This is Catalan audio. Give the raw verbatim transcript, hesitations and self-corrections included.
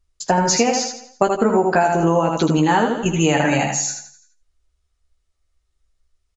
substàncies pot provocar dolor abdominal i diarrees.